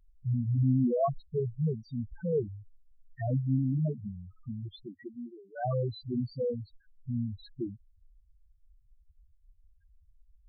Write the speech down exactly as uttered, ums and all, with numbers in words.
and you Oxford heads and toes, as you might be, which they could either rouse themselves from the sleep.